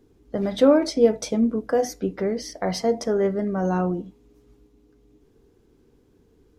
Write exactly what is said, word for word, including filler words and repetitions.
The majority of Timbuka speakers are said to live in Malawi.